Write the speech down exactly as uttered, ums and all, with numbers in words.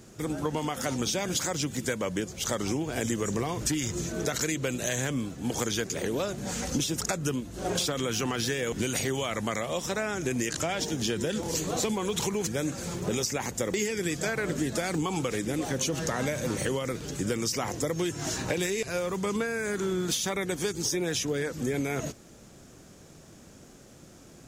ربما قال مزال باش خرجوا كتاب ابيض باش خرجوا ان ليفر بلان فيه تقريبا اهم مخرجات الحوار باش تقدم ان شاء الله الجمعه الجايه للحوار مره اخرى للنقاش للجدل ثم ندخلوا اذا الاصلاح التربوي. في هذا الاطار في اطار منبر اذا كنت شفت على الحوار اذا الاصلاح التربوي اللي هي ربما الشهر اللي فات نسيناها شويه لان